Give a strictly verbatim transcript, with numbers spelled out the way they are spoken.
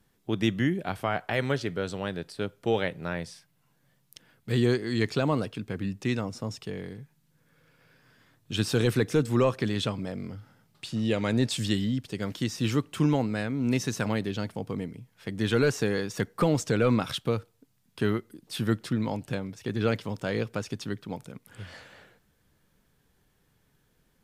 au début à faire « Hey, moi, j'ai besoin de ça pour être nice ». Ben, il y a, il y a clairement de la culpabilité dans le sens que j'ai ce réflexe-là de vouloir que les gens m'aiment. Puis à un moment donné, tu vieillis, puis t'es comme « OK, si je veux que tout le monde m'aime, nécessairement, il y a des gens qui vont pas m'aimer. » Fait que déjà là, ce, ce constat-là marche pas, que tu veux que tout le monde t'aime. Parce qu'il y a des gens qui vont t'haïr parce que tu veux que tout le monde t'aime.